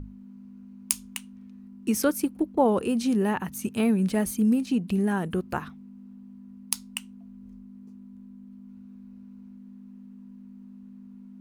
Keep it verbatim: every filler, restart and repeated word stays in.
Ìsọtipúpọ̀ èjìlá àti ẹ̀rin já sí méjìdínláàádọ́ta.